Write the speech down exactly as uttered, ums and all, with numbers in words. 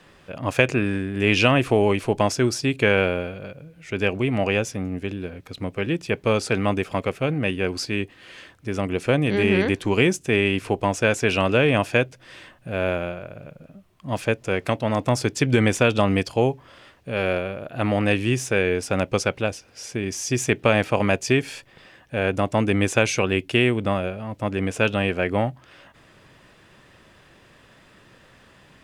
En fait, les gens, il faut, il faut penser aussi que, je veux dire, oui, Montréal, c'est une ville cosmopolite. Il n'y a pas seulement des francophones, mais il y a aussi des anglophones et mm-hmm. des, des touristes. Et il faut penser à ces gens-là. Et en fait, euh, en fait, quand on entend ce type de message dans le métro, euh, à mon avis, c'est, ça n'a pas sa place. C'est, si ce n'est pas informatif, euh, d'entendre des messages sur les quais ou d'entendre des messages dans les wagons,